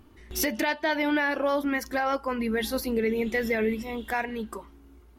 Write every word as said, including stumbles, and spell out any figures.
Se trata de un arroz mezclado con diversos ingredientes de origen cárnico.